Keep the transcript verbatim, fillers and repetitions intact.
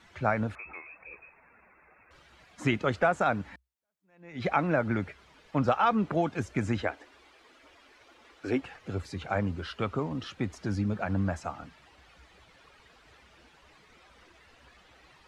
Kleine... Seht euch das an. Das nenne ich Anglerglück. Unser Abendbrot ist gesichert. Rick griff sich einige Stöcke und spitzte sie mit einem Messer an.